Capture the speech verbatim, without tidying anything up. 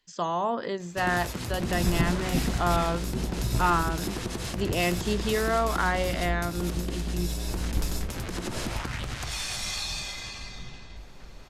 Saul is that the dynamic of um, the anti-hero. I am a huge